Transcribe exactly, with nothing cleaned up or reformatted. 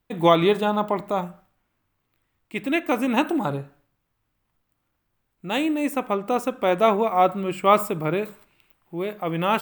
ग्वालियर जाना पड़ता है। कितने कजिन हैं तुम्हारे? नई नई सफलता से पैदा हुआ आत्मविश्वास से भरे हुए अविनाश